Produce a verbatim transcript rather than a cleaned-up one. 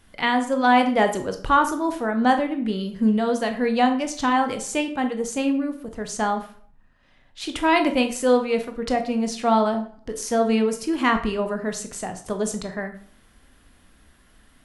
as delighted as it was possible for a mother to be who knows that her youngest child is safe under the same roof with herself. She tried to thank Sylvia for protecting Estralla, but Sylvia was too happy over her success to listen to her.